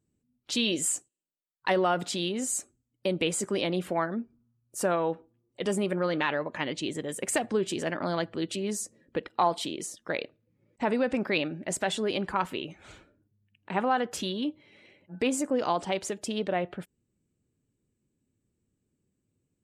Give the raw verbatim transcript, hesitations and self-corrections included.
Cheese. I love cheese in basically any form. So it doesn't even really matter what kind of cheese it is, except blue cheese. I don't really like blue cheese, but all cheese, great. Heavy whipping cream, especially in coffee. I have a lot of tea, basically all types of tea, but I prefer